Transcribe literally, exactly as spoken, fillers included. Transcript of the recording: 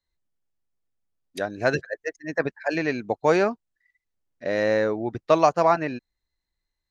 يعني الهدف الأساسي إن أنت بتحلل البقايا آآ، وبتطلّع طبعًا ال